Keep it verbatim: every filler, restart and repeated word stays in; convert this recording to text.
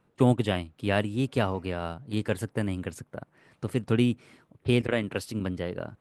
चौंक जाएं कि यार ये क्या हो गया, ये कर सकता नहीं कर सकता। तो फिर थोड़ी खेल थोड़ा इंटरेस्टिंग बन जाएगा।